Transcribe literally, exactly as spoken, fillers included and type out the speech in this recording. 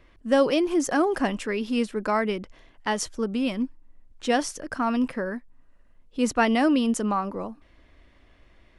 Though in his own country he is regarded as plebeian, just a common cur, he is by no means a mongrel.